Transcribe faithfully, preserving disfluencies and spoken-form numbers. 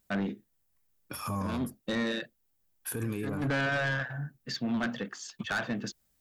عليه. اه. تمام. آه، فيلم ايه الفيلم بقى؟ ده اسمه ماتريكس، مش عارف انت